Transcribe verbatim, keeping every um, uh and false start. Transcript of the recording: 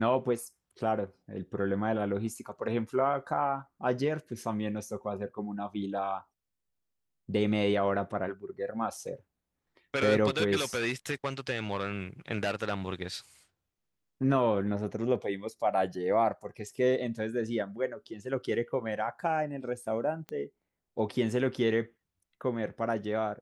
No, pues claro, el problema de la logística. Por ejemplo, acá ayer pues también nos tocó hacer como una fila de media hora para el Burger Master. Pero después Pero de que lo pues pediste, ¿cuánto te demoró en, en darte la hamburguesa? no, nosotros lo pedimos para llevar, porque es que entonces decían, bueno, ¿quién se lo quiere comer acá en el restaurante o quién se lo quiere comer para llevar?